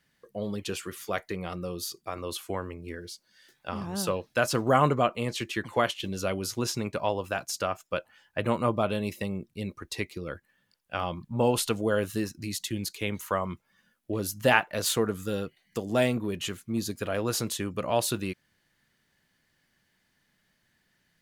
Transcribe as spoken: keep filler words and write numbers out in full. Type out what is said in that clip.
only just reflecting on those on those forming years. Um, yeah. So that's a roundabout answer to your question, is I was listening to all of that stuff, but I don't know about anything in particular. Um, most of where this, these tunes came from was that as sort of the, the language of music that I listened to, but also the